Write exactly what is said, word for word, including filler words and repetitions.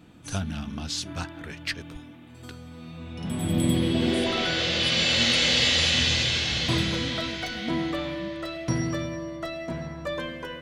تنم از بهر چه بود؟